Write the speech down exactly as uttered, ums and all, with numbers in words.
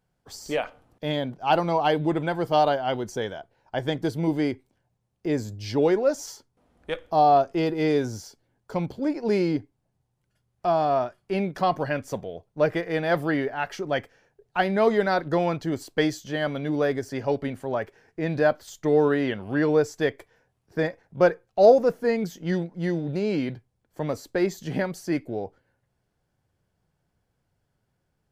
Yeah. And I don't know, I would have never thought I, I would say that. I think this movie is joyless. Yep. Uh, it is completely uh, incomprehensible, like in every actual, like, I know you're not going to Space Jam: A New Legacy hoping for like in-depth story and realistic thing, but all the things you you need from a Space Jam sequel